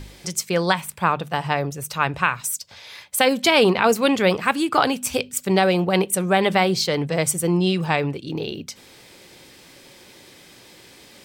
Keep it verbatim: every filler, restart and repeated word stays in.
to feel less proud of their homes as time passed. So, Jane, I was wondering, have you got any tips for knowing when it's a renovation versus a new home that you need?